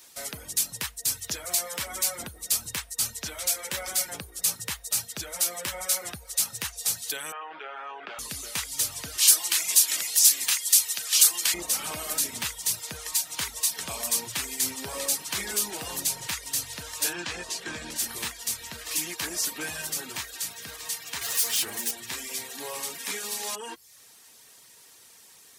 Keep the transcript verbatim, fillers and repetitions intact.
Down, down, down, down. Show me sweet, show me party. I'll be what you want, and it's physical. Keep it subliminal. Show me what you want.